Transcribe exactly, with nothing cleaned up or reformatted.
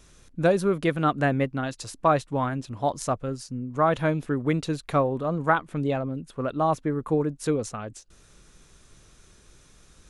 Those who have given up their midnights to spiced wines and hot suppers and ride home through winter's cold, unwrapped from the elements, will at last be recorded suicides.